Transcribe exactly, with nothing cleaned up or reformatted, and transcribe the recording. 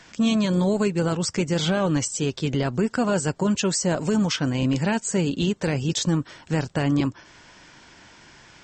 ткнення новай беларускай дзяржаўнасці, які для Быкова закончыўся вымушанай эміграцыяй і трагічным вяртаннем